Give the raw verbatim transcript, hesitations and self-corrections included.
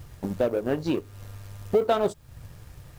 મમતા બેનર્જીએ પોતાનો